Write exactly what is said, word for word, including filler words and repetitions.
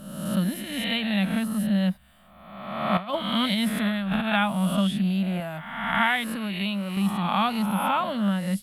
on Instagram, put out on social media prior to it being released in August the following month.